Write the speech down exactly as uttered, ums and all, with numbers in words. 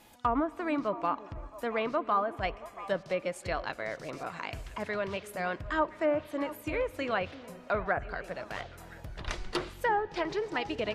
Almost the Rainbow Ball. The Rainbow Ball is like the biggest deal ever at Rainbow High. Everyone makes their own outfits, and it's seriously like a red carpet event. So tensions might be getting